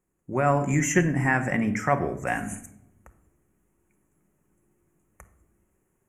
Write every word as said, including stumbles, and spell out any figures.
Well, you shouldn't have any trouble then.